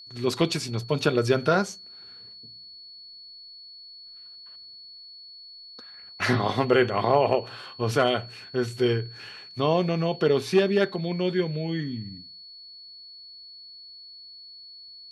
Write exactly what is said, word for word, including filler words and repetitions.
los coches y nos ponchan las llantas. No, hombre, no. O sea, este, no, no, no, pero sí había como un odio muy,